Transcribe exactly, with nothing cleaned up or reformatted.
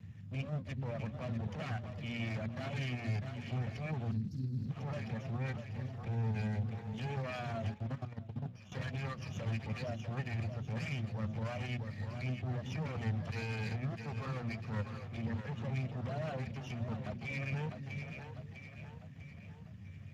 Dijo que por Palmutra y acá de Fuego, fuera que a su vez lleva años sus auditorías a su vez en esta país, cuando hay vinculación entre el uso económico y la empresa vinculada, esto es incompatible.